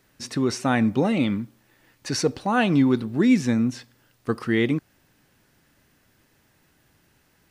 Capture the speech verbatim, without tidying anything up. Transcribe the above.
to assign blame to supplying you with reasons for creating